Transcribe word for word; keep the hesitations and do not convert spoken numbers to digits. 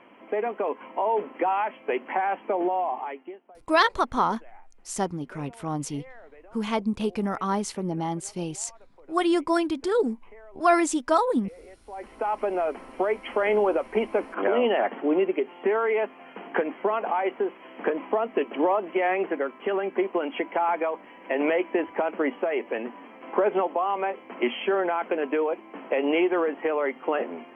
They don't go, oh gosh, they passed a law. I guess I Grandpapa, suddenly cried Phronsie, who hadn't taken her eyes from the man's face. What are you going to do? Where is he going? It's like stopping the freight train with a piece of Kleenex. We need to get serious, confront ISIS, confront the drug gangs that are killing people in Chicago, and make this country safe. And President Obama is sure not going to do it, and neither is Hillary Clinton.